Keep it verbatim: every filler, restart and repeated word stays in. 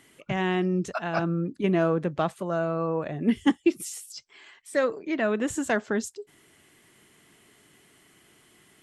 and, um, you know, the buffalo. And it's just, so, you know, this is our first